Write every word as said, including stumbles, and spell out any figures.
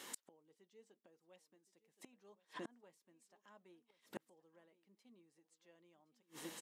for liturgies at both Westminster Cathedral and Westminster Abbey, before the relic continues its journey on to